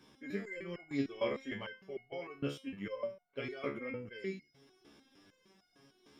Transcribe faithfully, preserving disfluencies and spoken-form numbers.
Beth yw enw'r wyddor lle mae pobl yn astudio daeargrynfeydd?